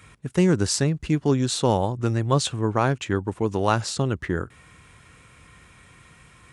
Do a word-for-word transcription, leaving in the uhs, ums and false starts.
If they are the same people you saw, then they must have arrived here before the last sun appeared.